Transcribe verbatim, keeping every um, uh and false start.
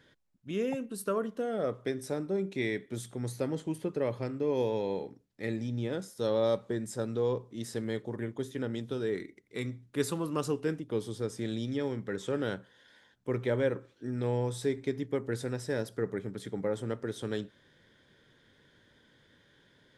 Bien, pues estaba ahorita pensando en que, pues como estamos justo trabajando en línea, estaba pensando y se me ocurrió el cuestionamiento de en qué somos más auténticos, o sea, si en línea o en persona. Porque, a ver, no sé qué tipo de persona seas, pero por ejemplo, si comparas a una persona